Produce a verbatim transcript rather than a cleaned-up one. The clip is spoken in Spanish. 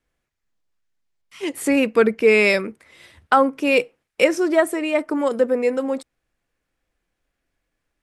Sí, porque aunque eso ya sería como dependiendo mucho